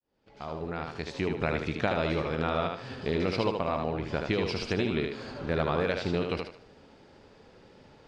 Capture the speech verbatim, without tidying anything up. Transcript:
A una gestión planificada y ordenada, eh, no solo para la movilización sostenible de la madera, sino otros